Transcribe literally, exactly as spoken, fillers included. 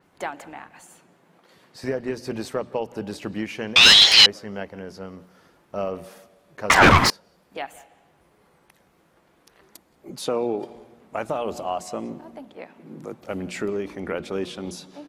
down to mass. So the idea is to disrupt both the distribution and the pricing mechanism of cosmetics? Yes. So I thought it was awesome. Oh, thank you. I mean, truly, congratulations.